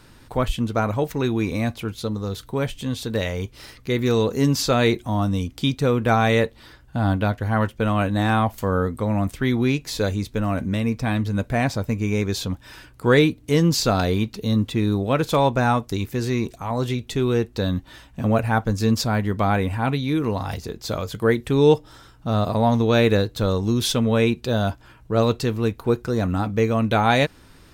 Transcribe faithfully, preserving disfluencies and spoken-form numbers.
questions about it. Hopefully we answered some of those questions today, gave you a little insight on the keto diet. Uh, Doctor Howard's been on it now for going on three weeks. Uh, he's been on it many times in the past. I think he gave us some great insight into what it's all about, the physiology to it, and, and what happens inside your body and how to utilize it. So it's a great tool uh, along the way to, to lose some weight uh, relatively quickly. I'm not big on diet.